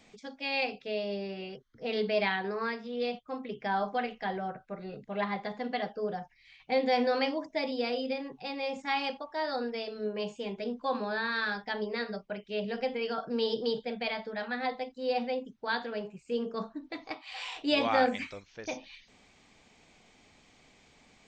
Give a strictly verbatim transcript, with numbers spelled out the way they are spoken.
Dicho que, que el verano allí es complicado por el calor, por, el- por las altas temperaturas. Entonces no me gustaría ir en, en esa época donde me sienta incómoda caminando, porque es lo que te digo, mi, mi temperatura más alta aquí es veinticuatro veinticinco. Y Buah, entonces, entonces,